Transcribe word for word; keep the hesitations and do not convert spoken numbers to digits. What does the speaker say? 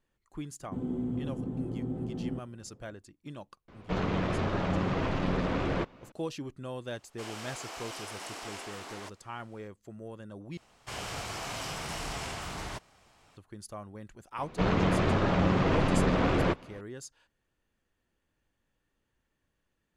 Queenstown, Enoch Ngijima Municipality, Enoch Municipality. Of course, you would know that there were massive protests that took place there. There was a time where for more than a week of Queenstown went without electricity. Water supplies were precarious.